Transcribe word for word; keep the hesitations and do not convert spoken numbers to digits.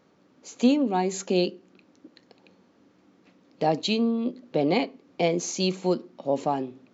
Steamed Rice Cake Daging Penyet and Seafood Hor Fun